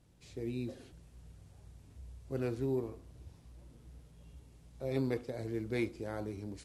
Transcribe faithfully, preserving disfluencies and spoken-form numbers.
الشريف ونزور أئمة أهل البيت عليهم السلام.